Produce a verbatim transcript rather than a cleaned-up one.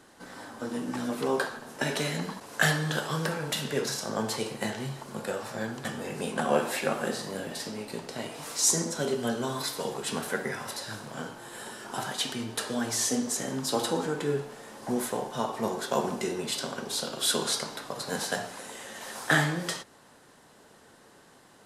on another vlog again, and I'm going to be able to start. I'm taking Ellie, my girlfriend, and we're meeting out over a few hours, and you know, it's going to be a good day. Since I did my last vlog, which is my February half-term one, I've actually been twice since then, so I told you I'd do more vlog, part vlogs, but I wouldn't do them each time, so I was sort of stuck to what I was going to say. And